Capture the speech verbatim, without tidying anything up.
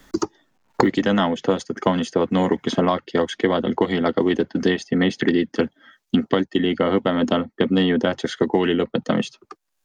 Kuigi tänavust aastat kaunistavad noorukese Laaki jaoks kevadel Kohilaga võidetud Eesti meistritiitel ning Balti liiga hõbemedal, peab neiu tähtsaks ka kooli lõpetamist.